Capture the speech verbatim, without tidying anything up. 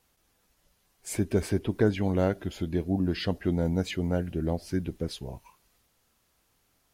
C'est à cette occasion-là que se déroule le championnat national de lancer de passoire.